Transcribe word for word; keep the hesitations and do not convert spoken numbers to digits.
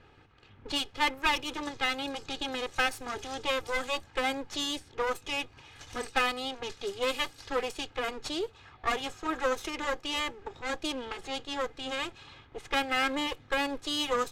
जी, third variety जो मुल्तानी मिट्टी की मेरे पास मौजूद है वो है क्रंची रोस्टेड मुल्तानी मिट्टी। ये है थोड़ी सी क्रंची और ये फुल रोस्टेड होती है, बहुत ही मज़े की होती है। इसका नाम है क्रंची रोस्ट